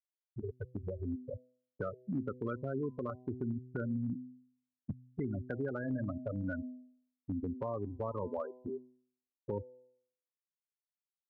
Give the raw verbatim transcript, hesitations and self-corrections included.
Ja mitä tulee tähän juutalaiskysymykseen, niin siinä on vielä enemmän tämmöinen niin Paavin varovaisuus.